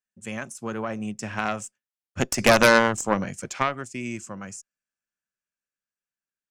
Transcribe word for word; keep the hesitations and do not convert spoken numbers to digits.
advance? What do I need to have put together for my photography, for my